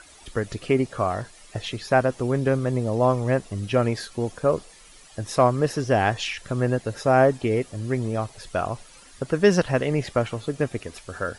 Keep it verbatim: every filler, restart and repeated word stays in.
whispered to Katy Carr, as she sat at the window mending a long rent in Johnny's school coat, and saw Missus Ashe come in at the side gate and ring the office bell, that the visit had any special significance for her.